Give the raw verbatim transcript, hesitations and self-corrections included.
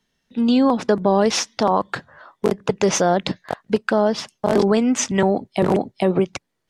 Knew of the boy's talk with the desert, because the winds know everything.